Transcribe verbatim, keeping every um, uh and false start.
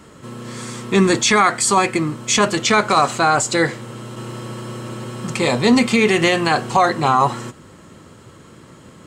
in the chuck so I can shut the chuck off faster. Okay, I've indicated in that part now.